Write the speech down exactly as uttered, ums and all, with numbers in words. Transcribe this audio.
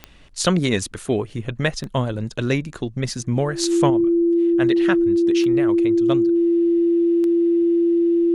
Some years before, he had met in Ireland a lady called Missus Morris Farmer, and it happened that she now came to London.